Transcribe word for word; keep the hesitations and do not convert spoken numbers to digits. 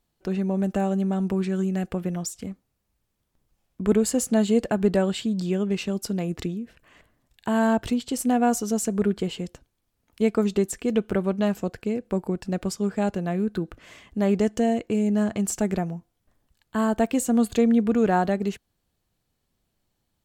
To, že momentálně mám bohužel jiné povinnosti. Budu se snažit, aby další díl vyšel co nejdřív a příště se na vás zase budu těšit. Jako vždycky doprovodné fotky, pokud neposloucháte na YouTube, najdete i na Instagramu. A taky samozřejmě budu ráda, když